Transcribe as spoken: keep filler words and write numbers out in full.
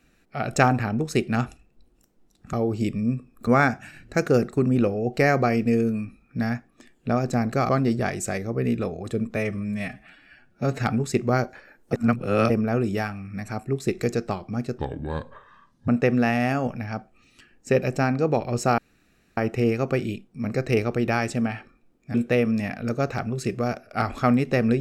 อาจารย์ถามลูกศิษย์เนาะเอาหินว่าถ้าเกิดคุณมีโหลแก้วใบหนึ่งนะแล้วอาจารย์ก็ก้อนใหญ่ๆใส่เข้าไปในโหลจนเต็มเนี่ยแล้วถามลูกศิษย์ว่าน้ำเออเต็มแล้วหรือยังนะครับลูกศิษย์ก็จะตอบมักจะตอบว่ามันเต็มแล้วนะครับเสร็จอาจารย์ก็บอกเอาทรายเทเข้าไปอีกมันก็เทเข้าไปได้ใช่ไหมมันเต็มเนี่ยแล้วก็ถามลูกศิษย์ว่าอ้าวคราวนี้เต็มหรือ